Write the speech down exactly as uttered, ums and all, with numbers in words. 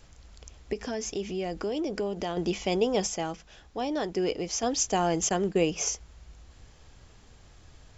Because if you are going to go down defending yourself, why not do it with some style and some grace?